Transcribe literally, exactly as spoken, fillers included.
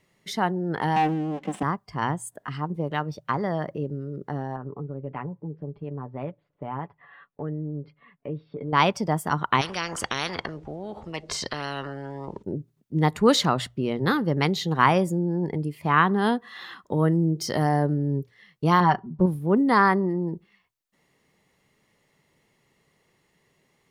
Schon, ähm, gesagt hast, haben wir, glaube ich, alle eben, ähm, unsere Gedanken zum Thema Selbstwert. Und ich leite das auch eingangs ein im Buch mit, ähm, Naturschauspielen, ne? Wir Menschen reisen in die Ferne und, ähm, ja, bewundern